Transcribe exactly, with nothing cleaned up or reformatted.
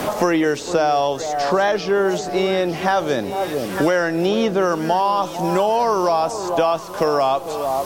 for yourselves treasures in heaven, where neither moth nor rust doth corrupt,